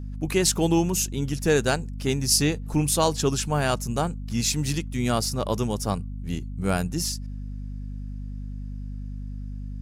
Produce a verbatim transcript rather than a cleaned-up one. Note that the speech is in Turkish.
Bu kez konuğumuz İngiltere'den, kendisi kurumsal çalışma hayatından girişimcilik dünyasına adım atan bir mühendis.